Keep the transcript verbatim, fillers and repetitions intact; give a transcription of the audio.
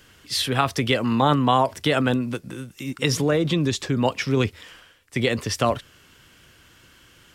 So we have to get him man-marked, get him in. His legend is too much, really, to get into Stark.